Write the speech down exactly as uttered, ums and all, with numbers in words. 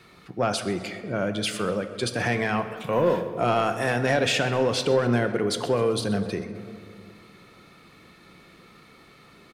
last week, uh, just for like, just to hang out. Oh. Uh, and they had a Shinola store in there, but it was closed and empty.